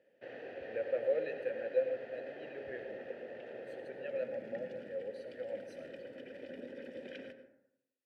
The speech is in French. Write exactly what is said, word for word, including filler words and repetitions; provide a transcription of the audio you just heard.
La parole est à Madame Annie Le Houerou, pour soutenir l'amendement numéro cent quarante-cinq.